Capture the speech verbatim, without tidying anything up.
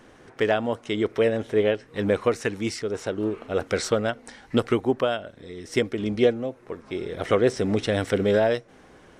Esperamos que ellos puedan entregar el mejor servicio de salud a las personas. Nos preocupa eh, siempre el invierno porque aflorecen muchas enfermedades.